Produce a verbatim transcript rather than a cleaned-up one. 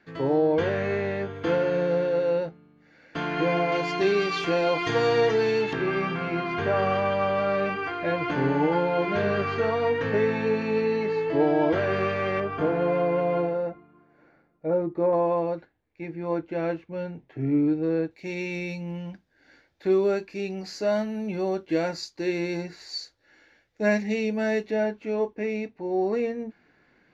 forever. Justice shall flourish in his time, and fullness of peace forever. O God, give your judgment to the King, to a king's son your justice, that he may judge your people in